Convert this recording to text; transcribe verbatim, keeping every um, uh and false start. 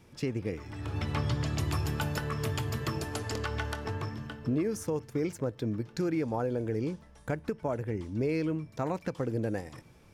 செய்திகள். New south Wales மற்றும் Victoria மாநிலங்களில் கட்டுப்பாடுகள் மேலும் தளர்த்தப்படுகின்றன.